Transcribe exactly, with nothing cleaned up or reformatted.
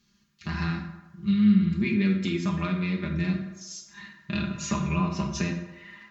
นะฮะอืมวิ่งเร็วจีสองร้อยเมตรแบบเนี้ยเอ่อสองรอบสองเซต